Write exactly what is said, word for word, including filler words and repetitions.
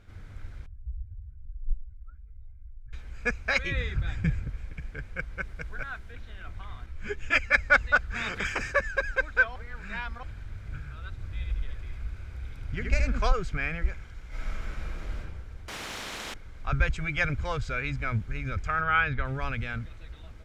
Way back there. We're not fishing in a pond. You're getting close, man. You're getting... I bet you we get him close, though. He's gonna he's gonna turn around. He's gonna run again.